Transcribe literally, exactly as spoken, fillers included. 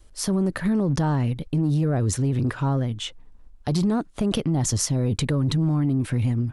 So when the colonel died in the year I was leaving college, I did not think it necessary to go into mourning for him.